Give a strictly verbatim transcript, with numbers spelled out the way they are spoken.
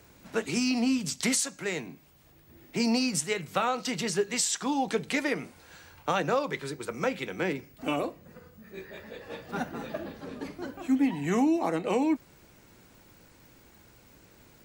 But he needs discipline. He needs the advantages that this school could give him. I know, because it was the making of me. Oh? You mean you are an old...